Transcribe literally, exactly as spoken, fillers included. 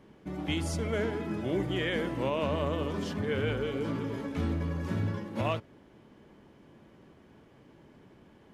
Písme bunie vážke.